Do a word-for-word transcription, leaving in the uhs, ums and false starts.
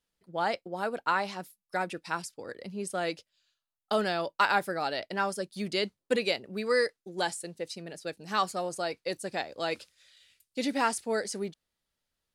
what? Why would I have grabbed your passport? And he's like, oh no, I, I forgot it. And I was like, you did? But again, we were less than fifteen minutes away from the house. So I was like, it's okay. Like, get your passport. So we